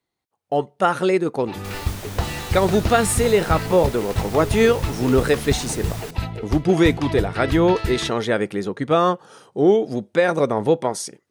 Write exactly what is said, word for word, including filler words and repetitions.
On parlait de conduite. Quand vous passez les rapports de votre voiture, vous ne réfléchissez pas. Vous pouvez écouter la radio, échanger avec les occupants ou vous perdre dans vos pensées.